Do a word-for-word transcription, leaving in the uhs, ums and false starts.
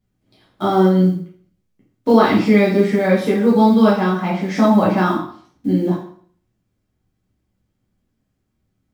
嗯，不管是就是学术工作上还是生活上，嗯。